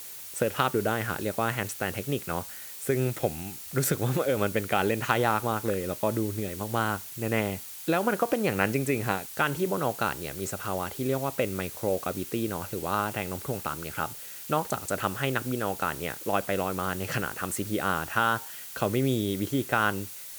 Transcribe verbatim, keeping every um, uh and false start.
เสิร์ชภาพดูได้ฮะเรียกว่า handstand technique เนาะซึ่งผมรู้สึกว่าเออมันเป็นการเล่นท่ายากมากเลยแล้วก็ดูเหนื่อยมากๆแน่ๆแล้วมันก็เป็นอย่างนั้นจริงๆฮะการที่บนอากาศเนี่ยมีสภาวะที่เรียกว่าเป็น microgravity เนาะหรือว่าแรงโน้มถ่วงต่ำเนี่ยครับนอกจากจะทำให้นักบินอวกาศเนี่ยลอยไปลอยมาในขณะทำ ซี พี อาร์ ถ้าเขาไม่มีวิธีการ